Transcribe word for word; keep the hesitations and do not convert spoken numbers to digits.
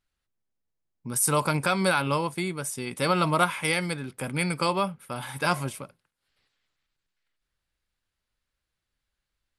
بس لو كان كمل على اللي هو فيه، بس تقريبا لما راح يعمل الكارنيه نقابة فاتقفش بقى.